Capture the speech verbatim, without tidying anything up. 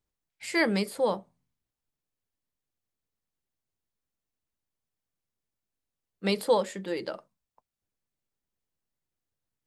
是没错，没错，是对的。